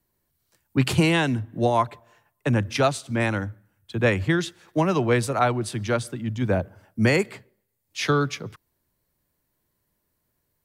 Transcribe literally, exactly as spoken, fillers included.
We can walk in a just manner today. Here's one of the ways that I would suggest that you do that. Make church a